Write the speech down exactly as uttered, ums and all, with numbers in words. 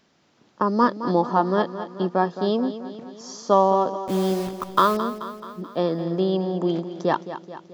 Ahmad Mohamed Ibrahim, Saw Ean Ang, and Lim Wee Kiak.